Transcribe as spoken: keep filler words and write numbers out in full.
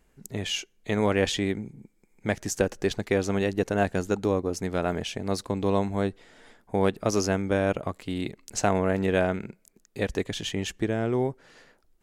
és én óriási megtiszteltetésnek érzem, hogy egyáltalán elkezdett dolgozni velem, és én azt gondolom, hogy, hogy az az ember, aki számomra ennyire értékes és inspiráló,